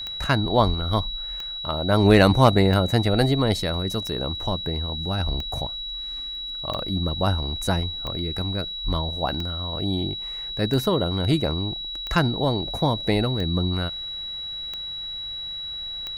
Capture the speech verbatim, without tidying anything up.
探望啦吼。啊，人为人破病吼，亲像咱即摆社会足侪人破病吼，无爱互看，哦，伊嘛无爱互知，吼，伊会感觉麻烦啦吼，因为大多数人呢，迄样探望看病拢会问啦。